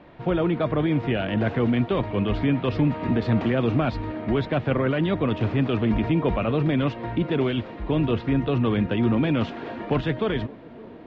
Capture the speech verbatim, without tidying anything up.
Fue la única provincia en la que aumentó, con doscientos uno desempleados más. Huesca cerró el año con ochocientos veinticinco parados menos y Teruel con doscientos noventa y uno menos. Por sectores...